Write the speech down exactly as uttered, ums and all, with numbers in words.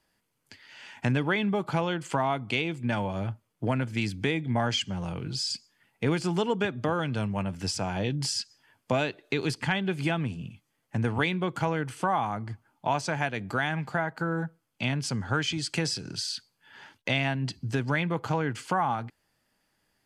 And the rainbow-colored frog gave Noah one of these big marshmallows. It was a little bit burned on one of the sides, but it was kind of yummy. And the rainbow-colored frog also had a graham cracker and some Hershey's Kisses. And the rainbow-colored frog